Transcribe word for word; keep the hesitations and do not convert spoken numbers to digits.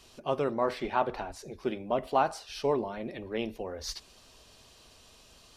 Other marshy habitats including mudflats, shoreline, and rainforest.